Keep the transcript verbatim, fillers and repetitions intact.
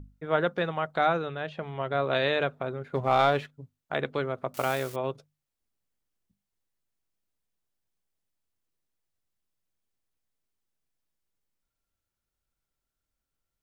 E vale a pena uma casa, né? Chama uma galera, faz um churrasco, aí depois vai pra praia, volta.